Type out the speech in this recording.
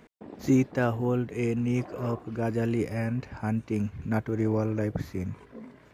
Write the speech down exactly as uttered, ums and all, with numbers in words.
Cheetahs hold a niche of gazelle and hunting, not a wildlife scene.